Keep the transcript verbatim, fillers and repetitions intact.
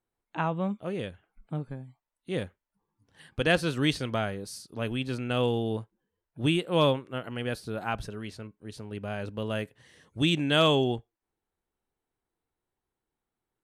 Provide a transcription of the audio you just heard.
album? Oh yeah. Okay. Yeah, but that's just recent bias. Like we just know we well maybe that's the opposite of recent recently bias, but like we know